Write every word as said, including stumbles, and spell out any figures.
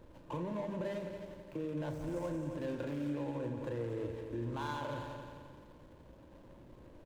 con un hombre que nació entre el río, entre el mar,